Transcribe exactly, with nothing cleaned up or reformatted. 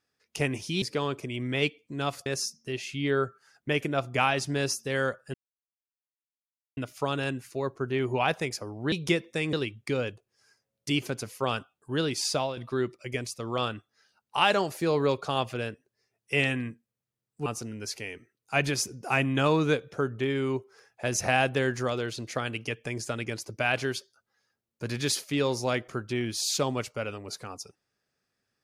Can he going? Can he make enough miss this year? Make enough guys miss there in the front end for Purdue, who I think is a really get thing, really good defensive front, really solid group against the run. I don't feel real confident in Wisconsin in this game. I just, I know that Purdue has had their druthers in trying to get things done against the Badgers, but it just feels like Purdue's so much better than Wisconsin.